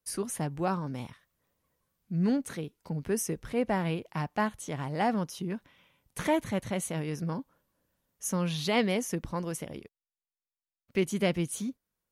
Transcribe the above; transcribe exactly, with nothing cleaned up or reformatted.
source à boire en mer. Montrer qu'on peut se préparer à partir à l'aventure très très très sérieusement, sans jamais se prendre au sérieux. Petit à petit,